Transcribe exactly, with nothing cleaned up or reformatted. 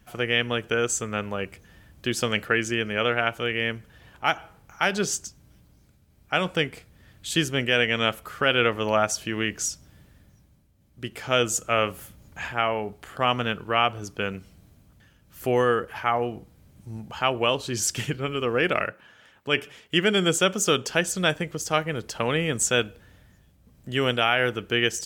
of the game like this and then like do something crazy in the other half of the game. I I just I don't think she's been getting enough credit over the last few weeks because of how prominent Rob has been for how how well she's skated under the radar. Like, even in this episode, Tyson, I think, was talking to Tony and said, you and I are the biggest